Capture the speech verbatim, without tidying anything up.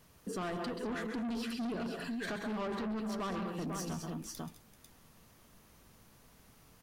Seite ursprünglich vier, statt wie heute nur zwei Fenster.